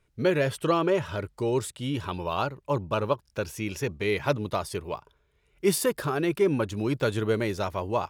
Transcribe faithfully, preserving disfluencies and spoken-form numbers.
میں ریستوراں میں ہر کورس کی ہموار اور بروقت ترسیل سے بے حد متاثر ہوا۔ اس سے کھانے کے مجموعی تجربے میں اضافہ ہوا۔